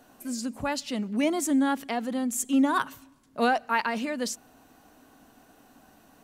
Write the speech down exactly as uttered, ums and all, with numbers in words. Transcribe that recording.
This is the question, when is enough evidence enough? Well, I, I hear this